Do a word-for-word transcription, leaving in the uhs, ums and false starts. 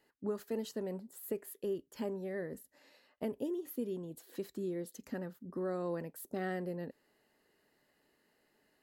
we'll finish them in six, eight, ten years. And any city needs fifty years to kind of grow and expand in it.